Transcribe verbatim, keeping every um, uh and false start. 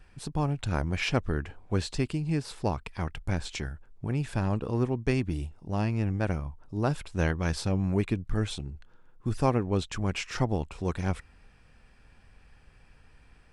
Once upon a time a shepherd was taking his flock out to pasture, when he found a little baby lying in a meadow, left there by some wicked person, who thought it was too much trouble to look after.